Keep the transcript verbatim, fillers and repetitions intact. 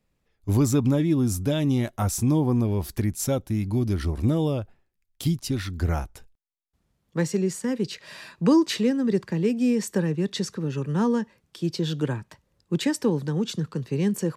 возобновил издание основанного в тридцатые годы журнала «Китежград». Василий Савич был членом редколлегии староверческого журнала «Китежград». Участвовал в научных конференциях